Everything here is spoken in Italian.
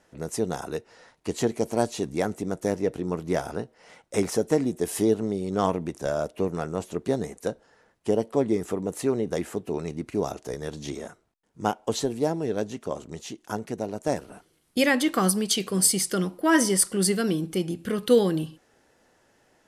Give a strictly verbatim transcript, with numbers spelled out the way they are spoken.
nazionale che cerca tracce di antimateria primordiale è il satellite Fermi in orbita attorno al nostro pianeta che raccoglie informazioni dai fotoni di più alta energia. Ma osserviamo i raggi cosmici anche dalla Terra. I raggi cosmici consistono quasi esclusivamente di protoni.